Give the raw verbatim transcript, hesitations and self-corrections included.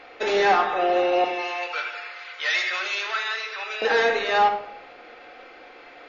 يعقوب يرثني ويرث من آل يعقوب